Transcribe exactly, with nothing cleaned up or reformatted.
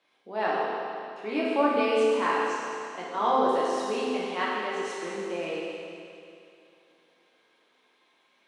Well, three or four days passed, and all was as sweet and happy as a spring day.